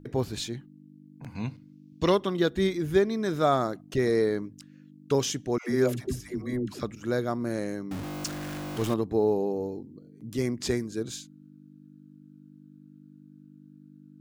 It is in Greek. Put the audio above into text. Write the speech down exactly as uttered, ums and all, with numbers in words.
υπόθεση. Mm-hmm. Πρώτον, γιατί δεν είναι δα και τόσοι πολλοί αυτή τη στιγμή που θα τους λέγαμε, πώς να το πω, game changers.